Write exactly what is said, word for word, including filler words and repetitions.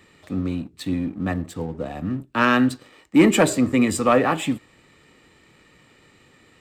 me to mentor them. And the interesting thing is that I actually